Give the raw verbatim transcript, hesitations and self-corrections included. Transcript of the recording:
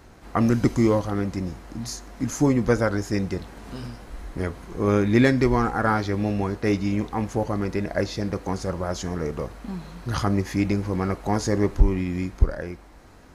am na dëkk yoo xamante ni il faut ñu bazarder seen jën mais li leen di woon arrangé moom mooy tey jii ñu am foo xamante ni ay chaîne de conservation lay doon nga xam ne fii di nga fa mën a conserver produit yi pour ay